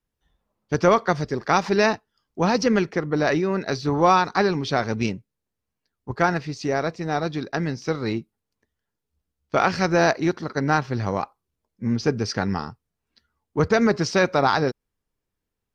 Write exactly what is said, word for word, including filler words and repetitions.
فتوقفت القافلة وهجم الكربلائيون الزوار على المشاغبين، وكان في سيارتنا رجل أمن سري فأخذ يطلق النار في الهواء، المسدس كان معه، وتمت السيطرة على